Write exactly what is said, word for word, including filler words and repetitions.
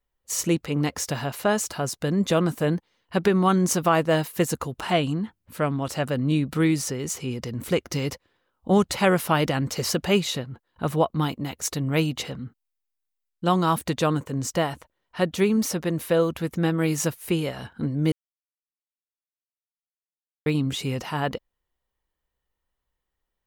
Sleeping next to her first husband, Jonathan, had been ones of either physical pain, from whatever new bruises he had inflicted, or terrified anticipation of what might next enrage him. Long after Jonathan's death, her dreams had been filled with memories of fear and misery. Dreams she had had